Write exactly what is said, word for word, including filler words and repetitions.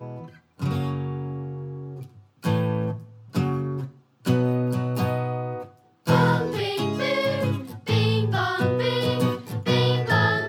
Bong, bing, boom, bing, bong, bing, bing, bong,